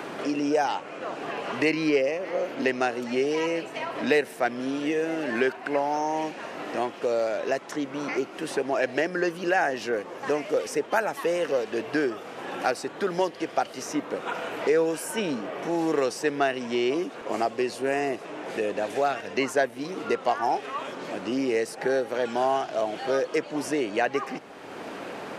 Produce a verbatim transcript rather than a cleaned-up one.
Il y a derrière les mariés, leurs familles, le clan, donc euh, la tribu et tout ce monde, et même le village. Donc euh, ce n'est pas l'affaire de deux, c'est tout le monde qui participe. Et aussi pour se marier, on a besoin de, d'avoir des avis des parents. On dit est-ce que vraiment on peut épouser, il y a des critères.